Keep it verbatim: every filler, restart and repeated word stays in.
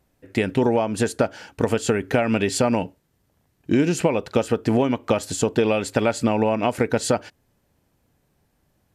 Tien turvaamisesta professori Carmody sanoi, Yhdysvallat kasvatti voimakkaasti sotilaallista läsnäoloaan Afrikassa